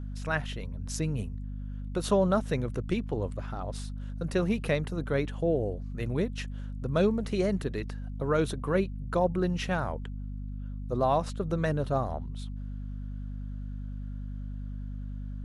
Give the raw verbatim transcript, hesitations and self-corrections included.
slashing and singing, but saw nothing of the people of the house until he came to the great hall, in which, the moment he entered it, arose a great goblin shout, the last of the men-at-arms.